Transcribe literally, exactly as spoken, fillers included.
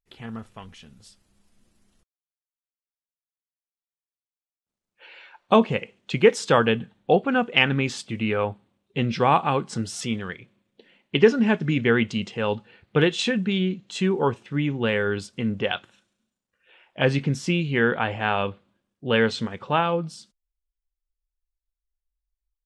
camera functions. Okay, to get started, open up Anime Studio and draw out some scenery. It doesn't have to be very detailed, but it should be two or three layers in depth. As you can see here, I have layers for my clouds,